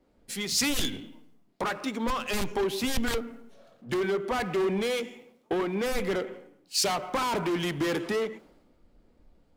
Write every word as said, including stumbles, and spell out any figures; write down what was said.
difficile, pratiquement impossible de ne pas donner au nègre sa part de liberté